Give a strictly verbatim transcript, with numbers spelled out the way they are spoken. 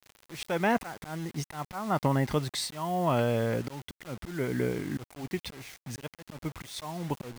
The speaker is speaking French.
Justement, il t'en parle dans ton introduction, euh, donc tout un peu le, le, le côté, je dirais peut-être un peu plus sombre